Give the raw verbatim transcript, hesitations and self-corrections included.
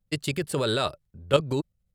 ఈ చికిత్స వల్ల దగ్గు